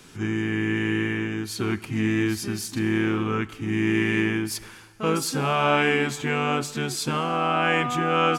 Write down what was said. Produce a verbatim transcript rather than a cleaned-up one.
This, a kiss is still a kiss, a sigh is just a sigh, just